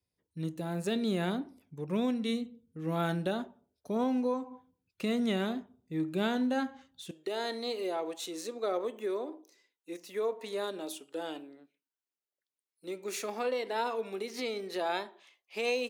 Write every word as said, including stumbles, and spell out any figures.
ni Tanzania, Burundi, Rwanda, Congo, Kenya, Uganda, Sudan eya bukiizi bwa buryo, Ethiopia na Sudan. Nigushohorera omuri Jinja.